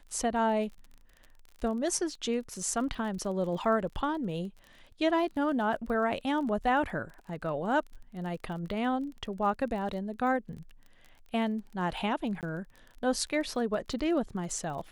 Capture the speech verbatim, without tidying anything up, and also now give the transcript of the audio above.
said I. Though Missus Jewkes is sometimes a little hard upon me, yet I know not where I am without her. I go up, and I come down, to walk about in the garden, and, not having her, know scarcely what to do with myself.